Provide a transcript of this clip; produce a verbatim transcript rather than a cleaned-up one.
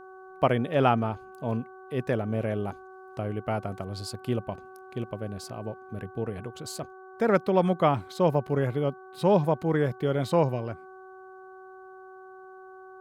parin elämä on Etelämerellä tai ylipäätään tällaisessa kilpa, kilpaveneessä avomeripurjehduksessa. Tervetuloa mukaan sohvapurjehtijoiden sohvalle.